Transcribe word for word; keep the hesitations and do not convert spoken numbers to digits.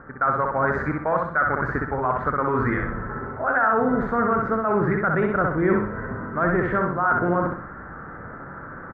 que caso ocorra esse que possa ter acontecido por lá para Santa Luzia. Olha, o São João de Santa Luzia está bem tranquilo. Nós deixamos lá com uma